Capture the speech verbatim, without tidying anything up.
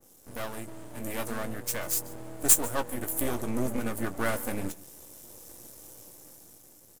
belly, and the other on your chest. This will help you to feel the movement of your breath and enjoy